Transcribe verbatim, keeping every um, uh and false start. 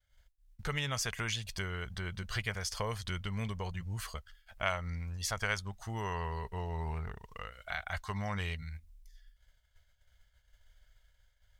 comme il est dans cette logique de, de, de pré-catastrophe, de, de monde au bord du gouffre, euh, il s'intéresse beaucoup au, au, à, à comment les...